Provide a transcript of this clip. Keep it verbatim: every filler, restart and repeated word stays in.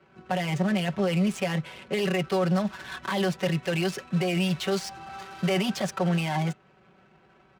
para de esa manera poder iniciar el retorno a los territorios de dichos, de dichas comunidades.